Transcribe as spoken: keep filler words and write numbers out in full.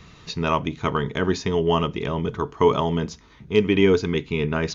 and that I'll be covering every single one of the Elementor Pro elements in videos and making a nice